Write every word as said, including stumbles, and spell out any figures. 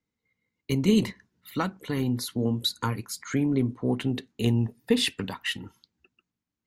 Indeed, floodplain swamps are extremely important in fish production.